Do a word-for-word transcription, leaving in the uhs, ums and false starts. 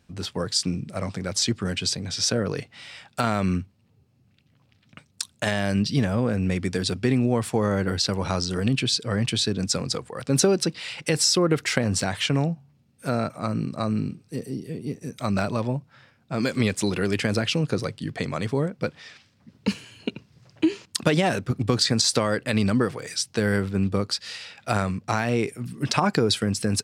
this works, and I don't think that's super interesting necessarily. Um, and, you know, and maybe there's a bidding war for it, or several houses are, in interest, are interested, and so on and so forth. And so it's like, it's sort of transactional uh, on, on, on that level. Um, I mean, it's literally transactional because, like, you pay money for it, but... But yeah, b- books can start any number of ways. There have been books, um, I tacos, for instance.